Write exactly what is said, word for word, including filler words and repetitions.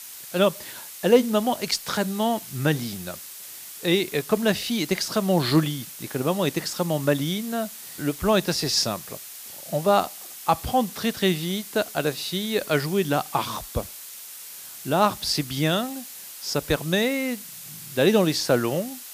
Alors, elle a une maman extrêmement maligne. Et comme la fille est extrêmement jolie et que la maman est extrêmement maligne, le plan est assez simple. On va apprendre très très vite à la fille à jouer de la harpe. La harpe, c'est bien, ça permet d'aller dans les salons